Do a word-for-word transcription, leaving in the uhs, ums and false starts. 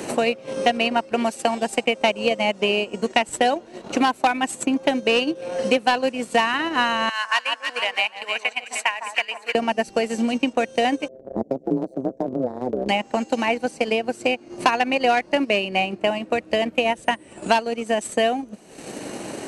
foi também uma promoção da Secretaria, né, de Educação, de uma forma assim também de valorizar a, a leitura, né, que hoje a gente sabe que a leitura é uma das coisas muito importantes. Até para o nosso vocabulário, né, quanto mais você lê, você fala melhor também, né, então é importante essa valorização